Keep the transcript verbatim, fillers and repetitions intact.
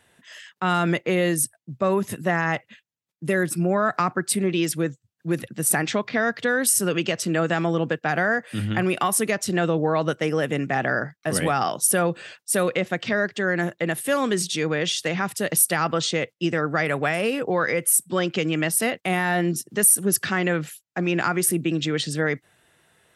um, is both that there's more opportunities with with the central characters so that we get to know them a little bit better. Mm-hmm. And we also get to know the world that they live in better as right. well. So, so if a character in a, in a film is Jewish, they have to establish it either right away or it's blink and you miss it. And this was kind of, I mean, obviously being Jewish is very